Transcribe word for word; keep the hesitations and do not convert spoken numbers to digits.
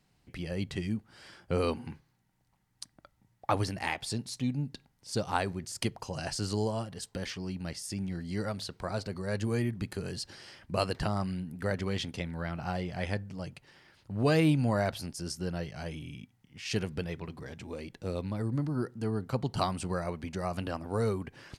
P A too. Um, I was an absent student, so I would skip classes a lot, especially my senior year. I'm surprised I graduated because by the time graduation came around, I, I had like way more absences than I, I should have been able to graduate. Um, I remember there were a couple times where I would be driving down the road